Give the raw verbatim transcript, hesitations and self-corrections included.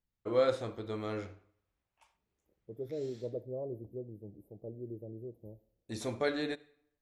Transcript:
Ouais, c'est un peu dommage. De toute façon, les- dans Black Mirror, les épisodes, ils, ont- ils sont pas liés les uns les autres, non? Ils sont pas liés